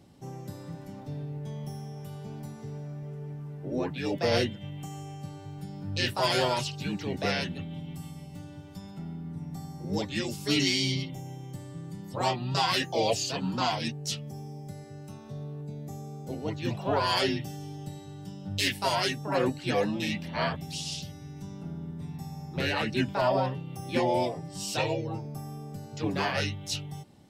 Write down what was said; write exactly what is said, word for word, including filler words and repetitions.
Would you beg if I asked you to beg? Would you flee from my awesome might? Would you cry if I broke your kneecaps? May I devour your soul tonight?